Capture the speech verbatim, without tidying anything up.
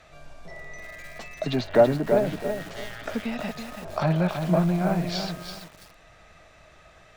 I just got into bed. Forget it. I left him on the ice.